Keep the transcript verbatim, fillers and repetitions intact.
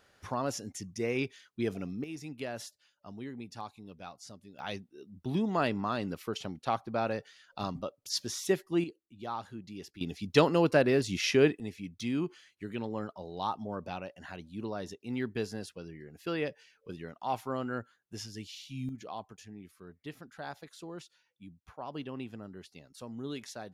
Promise. And today we have an amazing guest. Um, we are going to be talking about something I blew my mind the first time we talked about it, um, but specifically Yahoo D S P. And if you don't know what that is, you should. And if you do, you're going to learn a lot more about it and how to utilize it in your business, whether you're an affiliate, whether you're an offer owner. This is a huge opportunity for a different traffic source you probably don't even understand. So I'm really excited